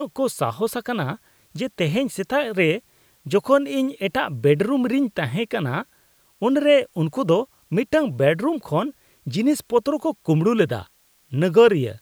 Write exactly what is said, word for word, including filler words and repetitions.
ᱠᱚ ᱥᱟᱦᱟᱥ ᱟᱠᱟᱱᱟ ᱡᱮ ᱛᱮᱦᱮᱧ ᱥᱮᱛᱟᱜ ᱨᱮ ᱡᱚᱠᱷᱚᱱ ᱤᱧ ᱮᱴᱟᱜ ᱵᱮᱰᱨᱩᱢ ᱨᱤᱧ ᱛᱟᱦᱮᱸ ᱠᱟᱱᱟ ᱩᱱᱨᱮ ᱩᱱᱠᱩ ᱫᱚ ᱢᱤᱫᱴᱟᱝ ᱵᱮᱰᱨᱩᱢ ᱠᱷᱚᱱ ᱡᱤᱱᱤᱥ ᱯᱚᱛᱨᱚ ᱠᱚ ᱠᱩᱢᱲᱩ ᱞᱮᱫᱟ ᱾ (ᱱᱟᱜᱟᱨᱤᱭᱟᱹ)